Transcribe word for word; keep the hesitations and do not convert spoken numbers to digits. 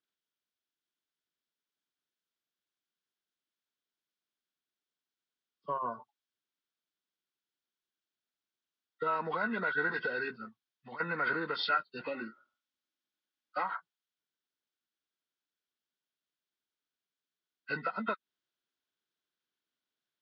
اه، ده مغني مغربي تقريبا. مغني مغربي بس قاعد في ايطاليا. صح. انت عندك